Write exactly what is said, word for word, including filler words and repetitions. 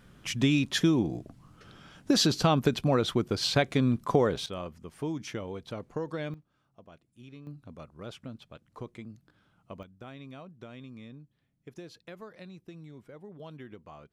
H D two. This is Tom Fitzmaurice with the second course of The Food Show. It's our program about eating, about restaurants, about cooking, about dining out, dining in. If there's ever anything you've ever wondered about,